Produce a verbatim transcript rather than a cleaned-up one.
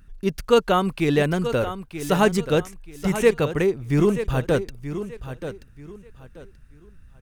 इतकं काम केल्यानंतर साहजिकच तिचे कपडे विरुन फाटत.